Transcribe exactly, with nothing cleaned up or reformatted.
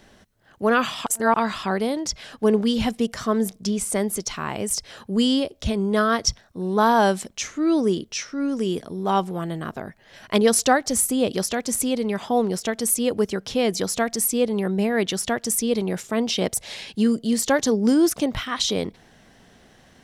When our hearts are hardened, when we have become desensitized, we cannot love, truly, truly love one another. And you'll start to see it. You'll start to see it in your home. You'll start to see it with your kids. You'll start to see it in your marriage. You'll start to see it in your friendships. You, you start to lose compassion.